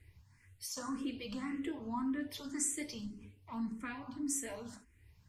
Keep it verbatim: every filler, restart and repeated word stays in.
So he began to wander through the city and found himself